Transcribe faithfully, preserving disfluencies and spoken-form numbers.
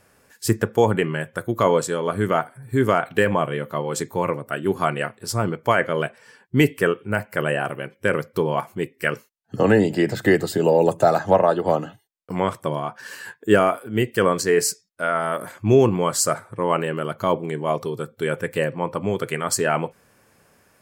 Sitten pohdimme, että kuka voisi olla hyvä, hyvä demari, joka voisi korvata Juhan, ja, ja saimme paikalle Mikkel Näkkäläjärven. Tervetuloa, Mikkel. No niin, kiitos, kiitos. Ilo olla täällä vara-Juhana. Mahtavaa. Ja Mikkel on siis äh, muun muassa Rovaniemellä kaupunginvaltuutettu ja tekee monta muutakin asiaa, mutta